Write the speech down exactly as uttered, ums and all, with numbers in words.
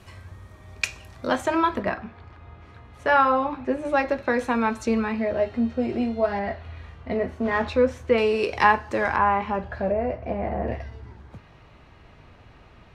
less than a month ago. So this is like the first time I've seen my hair like completely wet in its natural state after I had cut it, and